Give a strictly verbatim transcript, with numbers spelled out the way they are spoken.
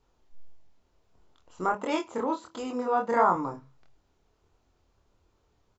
смотреть русские мелодрамы